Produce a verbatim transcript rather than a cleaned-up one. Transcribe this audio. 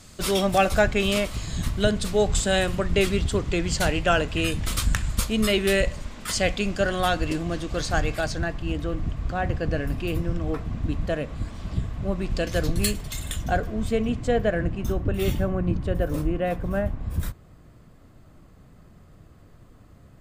जो हम बालका के ये लंच बॉक्स हैं बड़े भी छोटे भी सारी डाल के इन नई वे सेटिंग करन लाग रही हूँ मैं। जो कर सारे कासना किए जो काट कर धरण के वो भीतर है वो भीतर धरूँगी और उसे नीचे धरण की जो प्लेट है वो नीचे धरूँगी रैक में।